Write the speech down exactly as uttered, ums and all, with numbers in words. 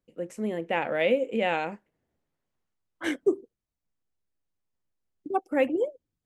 Like something like that, right? Yeah. You got pregnant?